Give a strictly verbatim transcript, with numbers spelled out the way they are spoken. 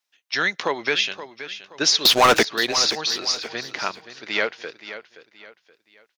During Prohibition, this was one of the greatest sources of income for the outfit.